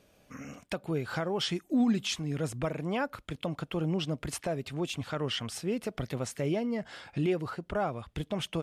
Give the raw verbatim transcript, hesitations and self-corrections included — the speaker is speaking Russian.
такой хороший уличный разборняк, при том, который нужно представить в очень хорошем свете, противостояние левых и правых, при том, что